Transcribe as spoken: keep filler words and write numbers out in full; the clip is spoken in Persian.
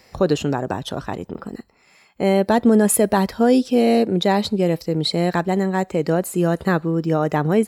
خودشون برای بچه‌ها خرید میکنن. بعد مناسبت هایی که جشن گرفته میشه قبلا انقدر تعداد زیاد نبود یا آدم های